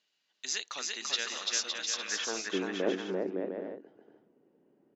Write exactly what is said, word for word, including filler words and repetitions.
Is it contingent on certain conditions being met?